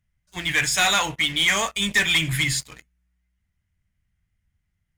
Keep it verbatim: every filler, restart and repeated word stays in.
Universala opinio inter lingvistoj.